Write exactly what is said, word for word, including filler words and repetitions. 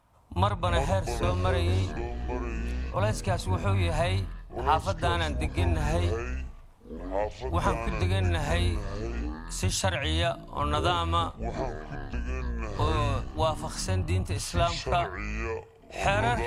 مربنا هير سو مري ولاسكاس wuxuu yahay xaafadaan degannahay waxaan ku degannahay si sharciya oo nidaama oo waafaqsan diinta islaamka xeerar